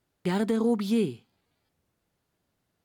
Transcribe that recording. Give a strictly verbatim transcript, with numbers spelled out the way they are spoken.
Garderobier.